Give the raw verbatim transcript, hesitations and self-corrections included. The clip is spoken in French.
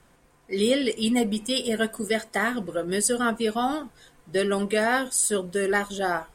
L'île, inhabitée et recouverte d'arbres, mesure environ de longueur sur de largeur.